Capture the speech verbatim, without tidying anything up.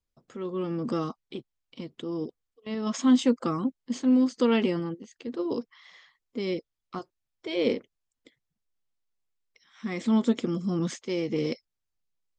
プログラムが、え、えっと、これはさんしゅうかん、それもオーストラリアなんですけど、で、あって、はい、その時もホームステイで、